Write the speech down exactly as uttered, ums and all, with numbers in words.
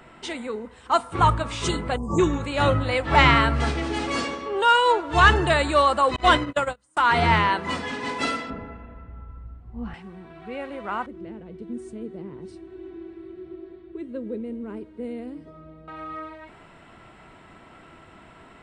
You, a flock of sheep and you the only ram. No wonder you're the wonder of Siam. Oh, I'm really rather glad I didn't say that. With the women right there.